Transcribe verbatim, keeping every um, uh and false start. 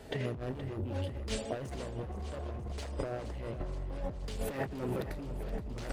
हेमंत योगी की बाईस लाख अपराध है। Fact number three,